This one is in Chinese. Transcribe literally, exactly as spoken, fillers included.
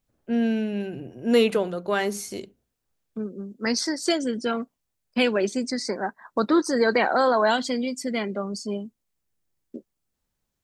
嗯，那种的关系。嗯嗯，没事，现实中可以维系就行了。我肚子有点饿了，我要先去吃点东西。